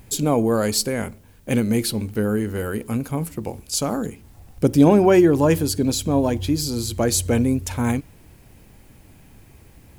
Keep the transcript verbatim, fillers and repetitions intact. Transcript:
to know where I stand. And it makes them very, very uncomfortable. Sorry. But the only way your life is going to smell like Jesus is by spending time